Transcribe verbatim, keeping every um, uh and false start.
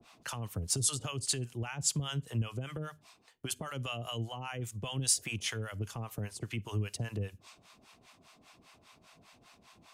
conference. This was hosted last month in November. It was part of a, a live bonus feature of the conference for people who attended.